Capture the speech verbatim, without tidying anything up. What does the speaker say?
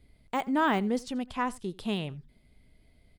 At nine, Mister McCaskey came.